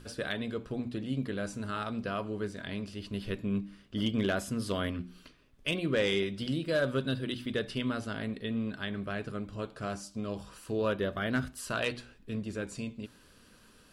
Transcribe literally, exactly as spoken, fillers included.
dass wir einige Punkte liegen gelassen haben, da wo wir sie eigentlich nicht hätten liegen lassen sollen. Anyway, die Liga wird natürlich wieder Thema sein in einem weiteren Podcast noch vor der Weihnachtszeit in dieser zehnten